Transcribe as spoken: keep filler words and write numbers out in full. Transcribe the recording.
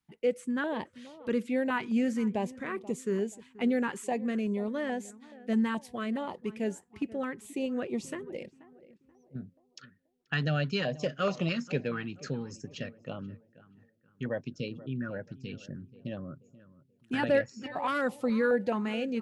It's not. But if you're not using best practices and you're not segmenting your list, then that's why not, because people aren't seeing what you're sending. Hmm. I had no idea. I was going to ask if there were any tools to check um, your reputation, email reputation. You know. Yeah, there there are for your domain. You